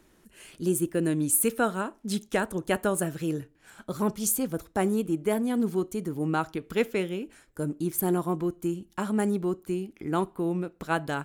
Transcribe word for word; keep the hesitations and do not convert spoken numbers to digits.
Les économies Sephora du quatre au quatorze avril. Remplissez votre panier des dernières nouveautés de vos marques préférées comme Yves Saint Laurent Beauté, Armani Beauté, Lancôme, Prada.